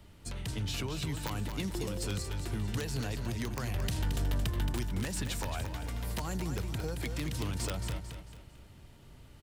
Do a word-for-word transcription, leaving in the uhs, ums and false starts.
ensures you find influencers who resonate with your brand. With Messagefy, finding the perfect influencer